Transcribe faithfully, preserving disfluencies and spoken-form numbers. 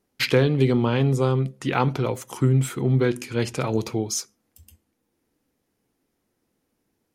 Stellen wir gemeinsam die Ampel auf grün für umweltgerechte Autos.